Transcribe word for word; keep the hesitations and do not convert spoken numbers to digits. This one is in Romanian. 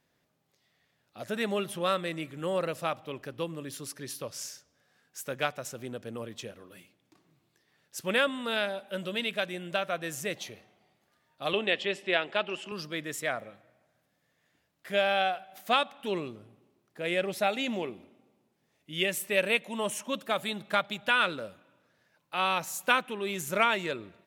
Atât de mulți oameni ignoră faptul că Domnul Iisus Hristos stă gata să vină pe norii cerului. Spuneam în duminica din data de zece a lunii acesteia, în cadrul slujbei de seară, că faptul că Ierusalimul este recunoscut ca fiind capitală a statului Israel